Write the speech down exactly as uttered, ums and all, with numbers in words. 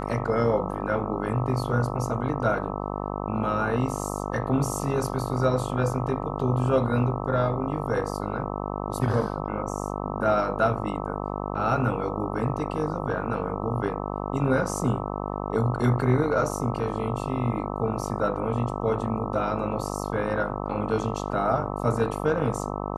É, que é óbvio, né? O governo tem sua responsabilidade, mas é como se as pessoas elas estivessem o tempo todo jogando para o universo, né? Os problemas da, da vida. Ah, não, é o governo que tem que resolver. Ah, não, é o governo. E não é assim. Eu, eu creio assim que a gente, como cidadão, a gente pode mudar na nossa esfera, onde a gente está, fazer a diferença.